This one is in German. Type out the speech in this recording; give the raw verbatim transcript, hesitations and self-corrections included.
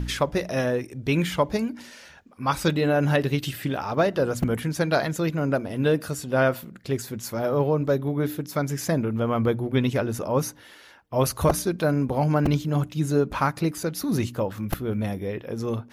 Shopping, äh, Bing Shopping machst du dir dann halt richtig viel Arbeit, da das Merchant Center einzurichten und am Ende kriegst du da Klicks für zwei Euro und bei Google für zwanzig Cent. Und wenn man bei Google nicht alles aus auskostet, dann braucht man nicht noch diese paar Klicks dazu sich kaufen für mehr Geld. Also